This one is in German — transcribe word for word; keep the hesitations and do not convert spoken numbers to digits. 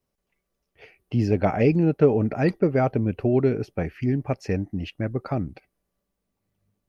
Diese geeignete und altbewährte Methode ist bei vielen Patienten nicht mehr bekannt.